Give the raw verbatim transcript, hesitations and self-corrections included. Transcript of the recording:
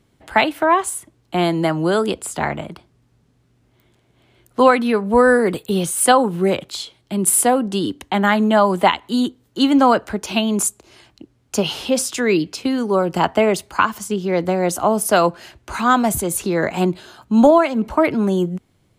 pray for us, and then we'll get started. Lord, your word is so rich and so deep, and I know that e- even though it pertains to history too, Lord, that there is prophecy here, there is also promises here, and more importantly,